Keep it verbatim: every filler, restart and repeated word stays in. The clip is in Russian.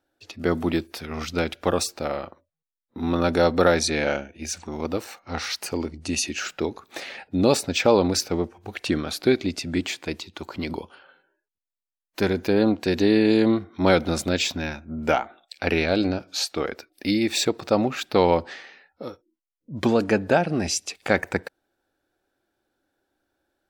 Тебя будет ждать просто многообразие из выводов, аж целых десять штук. Но сначала мы с тобой побухтим, а стоит ли тебе читать эту книгу? Тыры-тырым-тырым. Мое однозначное «да». Реально стоит. И все потому, что благодарность как-то